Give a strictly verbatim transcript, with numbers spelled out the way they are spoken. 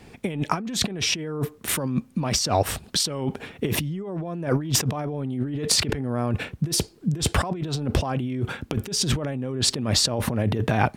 And I'm just going to share from myself. So if you are one that reads the Bible and you read it skipping around, this this probably doesn't apply to you, but this is what I noticed in myself when I did that.